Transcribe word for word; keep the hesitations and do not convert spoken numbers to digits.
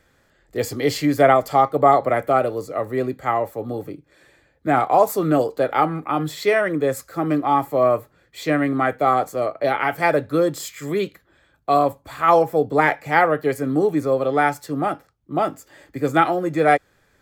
There's some issues that I'll talk about, but I thought it was a really powerful movie. Now, also note that I'm I'm sharing this coming off of sharing my thoughts. Uh, I've had a good streak of powerful Black characters in movies over the last two month, months because not only did I